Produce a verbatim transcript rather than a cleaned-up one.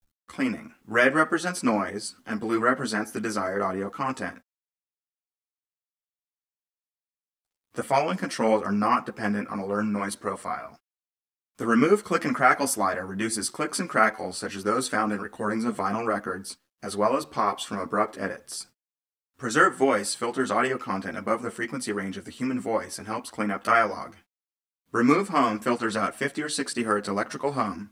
Cleaning. Red represents noise, and blue represents the desired audio content. The following controls are not dependent on a learned noise profile. The Remove Click and Crackle slider reduces clicks and crackles such as those found in recordings of vinyl records, as well as pops from abrupt edits. Preserve Voice filters audio content above the frequency range of the human voice and helps clean up dialogue. Remove Hum filters out fifty or sixty hertz electrical hum,